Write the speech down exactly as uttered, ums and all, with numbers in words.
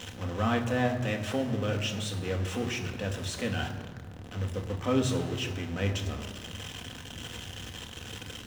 When arrived there, they informed the merchants of the unfortunate death of Skinner, and of the proposal which had been made to them.